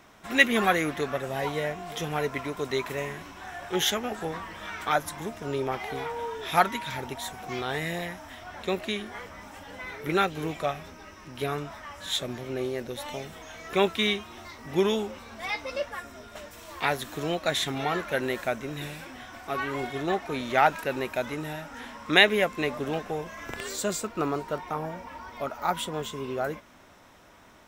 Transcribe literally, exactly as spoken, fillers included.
जितने भी हमारे यूट्यूबर भाई हैं जो हमारे वीडियो को देख रहे हैं, उन सबों को आज गुरु पूर्णिमा की हार्दिक हार्दिक शुभकामनाएं हैं, क्योंकि बिना गुरु का ज्ञान संभव नहीं है दोस्तों। क्योंकि गुरु आज गुरुओं का सम्मान करने का दिन है और उन गुरुओं को याद करने का दिन है। मैं भी अपने गुरुओं को सत सत नमन करता हूं और आप सबों से गुजारिश